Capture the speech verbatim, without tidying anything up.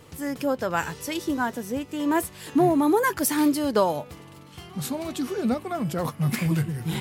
京都は暑い日が続いています。もう間もなくさんじゅうど、そのうち冬なくなるんちゃうかなと思ってるけど